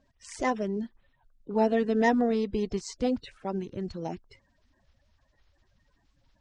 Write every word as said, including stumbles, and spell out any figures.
seven. Whether the memory be distinct from the intellect.